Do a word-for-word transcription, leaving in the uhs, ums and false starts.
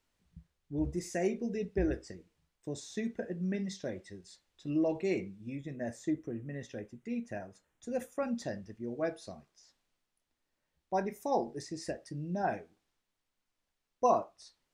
will disable the ability for super administrators to log in using their super administrator details to the front end of your websites. By default, this is set to no, but